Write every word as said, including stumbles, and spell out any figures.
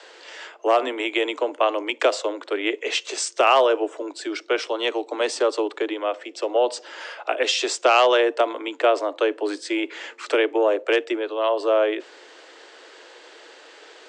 Hlavným hygienikom pánom Mikasom, ktorý je ešte stále vo funkcii, už prešlo niekoľko mesiacov, odkedy má Fico moc a ešte stále je tam Mikas na tej pozícii, v ktorej bol aj predtým. Je to naozaj